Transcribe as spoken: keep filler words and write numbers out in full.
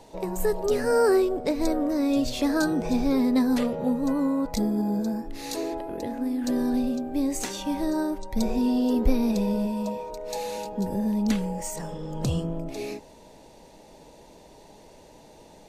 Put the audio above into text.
Em rất nhớ anh đêm ngày chẳng thể nào ngủ được. Really, really miss you, baby. Ngỡ như rằng mình